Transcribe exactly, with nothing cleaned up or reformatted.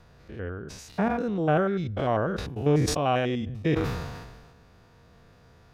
Adam Larry Dark, voiced by Dave.